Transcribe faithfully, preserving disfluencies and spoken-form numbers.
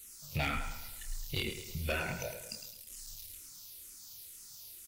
namn i världen.